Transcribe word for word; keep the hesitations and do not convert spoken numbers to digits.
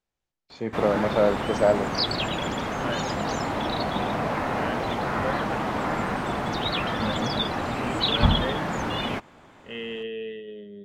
Sí, probemos a ver qué sale. A ver, a ver si puede. Ujú. Sí, puede ser. Eh,